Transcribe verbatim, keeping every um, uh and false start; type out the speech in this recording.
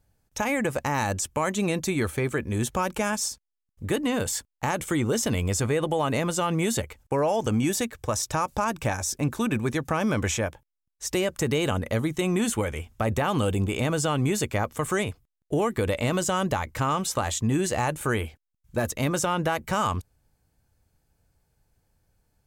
Tired of ads barging into your favorite news podcasts? Good news. Ad-free listening is available on Amazon Music for all the music plus top podcasts included with your Prime membership. Stay up to date on everything newsworthy by downloading the Amazon Music app for free or go to amazon.com slash news ad free. That's amazon dot com.